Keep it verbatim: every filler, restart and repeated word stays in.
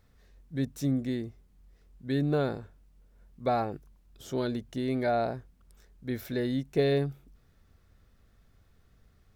Betingge, bena ba sua like nga befle ike.